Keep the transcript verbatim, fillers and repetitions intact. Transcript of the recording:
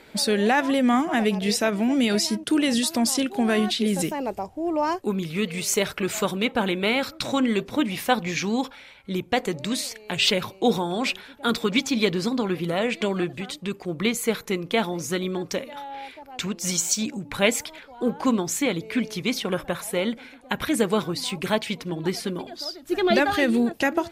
On se lave les mains avec du savon, mais aussi tous les ustensiles qu'on va utiliser. Au milieu du cercle formé par les mères, trône le produit phare du jour, les patates douces à chair orange, introduites il y a deux ans dans le village dans le but de combler certaines carences alimentaires. Toutes ici, ou presque, ont commencé à les cultiver sur leur parcelle après avoir reçu gratuitement des semences. D'après vous, qu'apporte